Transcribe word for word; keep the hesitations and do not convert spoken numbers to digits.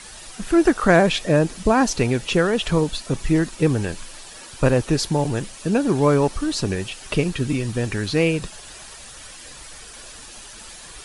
A further crash and blasting of cherished hopes appeared imminent, but at this moment another royal personage came to the inventor's aid.